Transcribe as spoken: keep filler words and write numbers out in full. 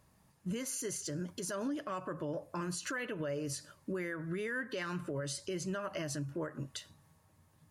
This system is only operable on straightaways where rear downforce is not as important.